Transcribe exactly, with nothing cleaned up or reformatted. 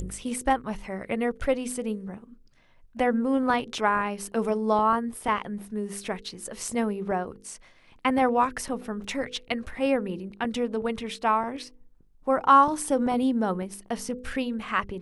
he spent with her in her pretty sitting room, their moonlight drives over lawn, satin-smooth stretches of snowy roads, and their walks home from church and prayer meeting under the winter stars, were all so many moments of supreme happiness.